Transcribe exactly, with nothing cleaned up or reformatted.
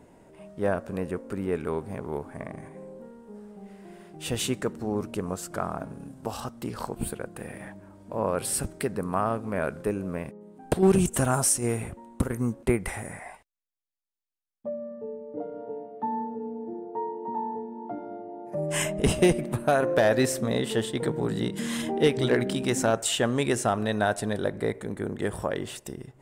या अपने जो प्रिय लोग हैं वो हैं। शशि कपूर की मुस्कान बहुत ही खूबसूरत है और सबके दिमाग में और दिल में पूरी तरह से प्रिंटेड है। एक बार पेरिस में शशि कपूर जी एक लड़की के साथ शम्मी के सामने नाचने लग गए क्योंकि उनकी ख्वाहिश थी।